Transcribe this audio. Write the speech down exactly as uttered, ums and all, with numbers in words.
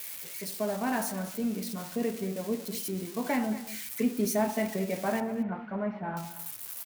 kes pole varasemalt Inglismaa kõrgliiga vutisstiili kogenud, Briti saartel kõige paremini hakkama ei saa.